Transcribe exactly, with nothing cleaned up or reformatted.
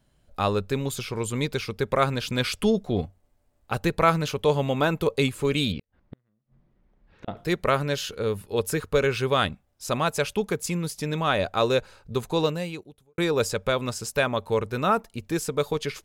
Але ти мусиш розуміти, що ти прагнеш не штуку, а ти прагнеш отого моменту ейфорії. Так. Ти прагнеш оцих переживань. Сама ця штука цінності не має, але довкола неї утворилася певна система координат, і ти себе хочеш